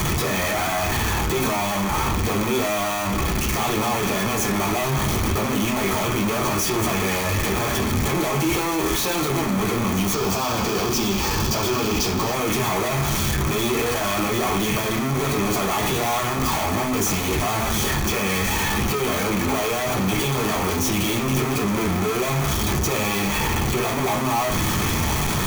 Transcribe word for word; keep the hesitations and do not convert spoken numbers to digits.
即係誒呢個用呢個打電話去訂呢個食物啦，咁已經係改變咗一個消費嘅嘅 pattern。咁有啲都相信都唔會咁容易恢復翻嘅，譬如好似就算個疫情過去之後咧，你誒、呃、旅遊業啊咁一定會受打擊啦，航空嘅事業啊，即係都猶有餘悸啦，同你經過郵輪事件，咁仲會唔會咧？即係要諗一諗下。